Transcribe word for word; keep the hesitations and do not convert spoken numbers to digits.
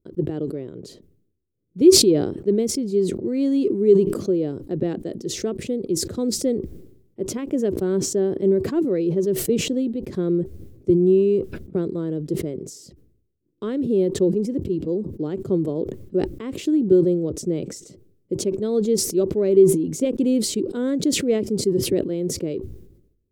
the battleground. This year, the message is really, really clear about that disruption is constant, attackers are faster, and recovery has officially become the new front line of defense. I'm here talking to the people, like Commvault, who are actually building what's next. The technologists, the operators, the executives who aren't just reacting to the threat landscape.